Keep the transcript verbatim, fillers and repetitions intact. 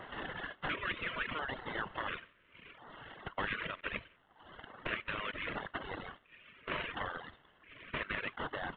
Who are you referring to your party or your company? Technology is a firm, kinetic or that.